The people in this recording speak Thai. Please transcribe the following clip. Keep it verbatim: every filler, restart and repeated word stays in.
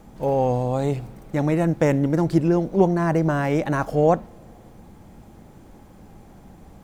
โอ้ยยังไม่ได้เป็นยังไม่ต้องคิดเรื่องล่วงหน้าได้ไหมอนาคต